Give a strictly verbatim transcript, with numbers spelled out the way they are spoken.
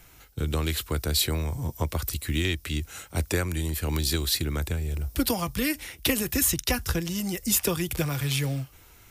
dans l'exploitation en particulier, et puis à terme d'uniformiser aussi le matériel. Peut-on rappeler quelles étaient ces quatre lignes historiques dans la région ?